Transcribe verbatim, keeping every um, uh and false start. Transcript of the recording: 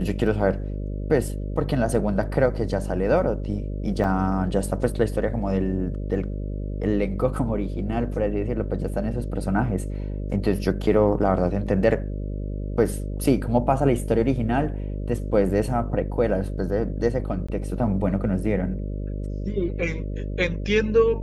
Yo quiero saber, pues, porque en la segunda creo que ya sale Dorothy y ya, ya está pues la historia como del, del elenco como original, por así decirlo, pues ya están esos personajes. Entonces yo quiero, la verdad, entender, pues sí, cómo pasa la historia original después de esa precuela, después de, de ese contexto tan bueno que nos dieron. Sí, en- entiendo